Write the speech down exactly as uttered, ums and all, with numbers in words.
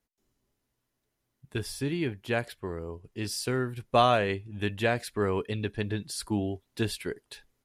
The City of Jacksboro is served by the Jacksboro Independent School District.